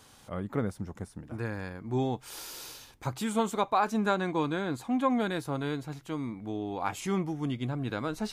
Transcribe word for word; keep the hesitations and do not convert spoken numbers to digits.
어, 이끌어냈으면 좋겠습니다. 네, 뭐 박지수 선수가 빠진다는 거는 성적 면에서는 사실 좀 뭐 아쉬운 부분이긴 합니다만 사실